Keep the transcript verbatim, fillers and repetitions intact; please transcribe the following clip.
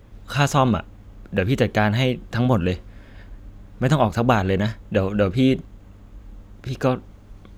ค่าซ่อมอ่ะเดี๋ยวพี่จัดการให้ทั้งหมดเลยไม่ต้องออกสักบาทเลยนะเดี๋ยวเดี๋ยวพี่พี่ก็